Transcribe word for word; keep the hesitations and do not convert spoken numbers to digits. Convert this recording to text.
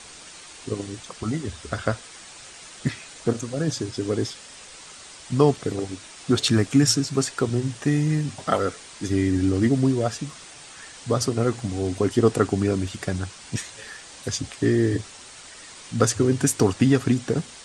Los chapulines, ajá. Pero se parece, se parece. No, pero los chilaquiles es básicamente, a ver, si lo digo muy básico, va a sonar como cualquier otra comida mexicana. Así que básicamente es tortilla frita